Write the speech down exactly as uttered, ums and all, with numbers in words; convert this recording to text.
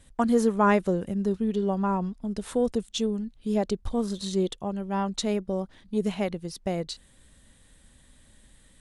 On his arrival in the Rue de l'Homme on the fourth of June, he had deposited it on a round table near the head of his bed.